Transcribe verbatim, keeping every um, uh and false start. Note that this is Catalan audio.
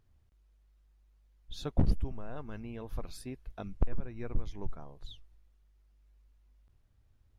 S'acostuma a amanir el farcit amb pebre i herbes locals.